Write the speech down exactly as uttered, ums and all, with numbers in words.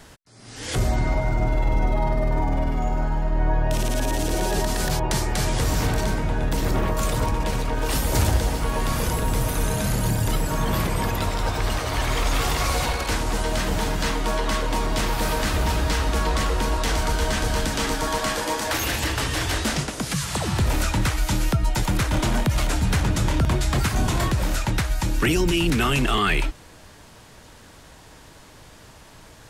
Realme nine i.